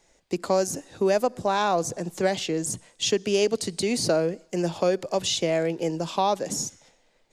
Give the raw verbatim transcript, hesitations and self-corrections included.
because whoever plows and threshes should be able to do so in the hope of sharing in the harvest.